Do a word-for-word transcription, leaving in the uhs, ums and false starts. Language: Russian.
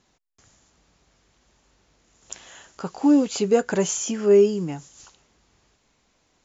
какое у тебя красивое имя